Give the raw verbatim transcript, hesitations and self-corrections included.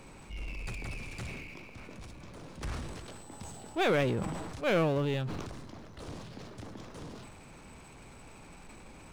Where are you? Where are all of you?